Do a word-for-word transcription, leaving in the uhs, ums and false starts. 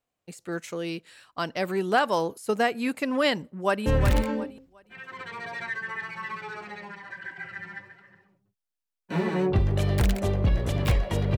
spiritually on every level so that you can win. What do you, what do you, what do you, what do you?